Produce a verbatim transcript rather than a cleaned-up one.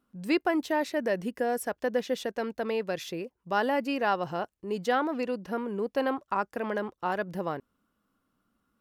द्विपञ्चाशदधिक सप्तदशशतं तमे वर्षे बालाजीरावः निजामविरुद्धं नूतनम् आक्रमणम् आरब्धवान्।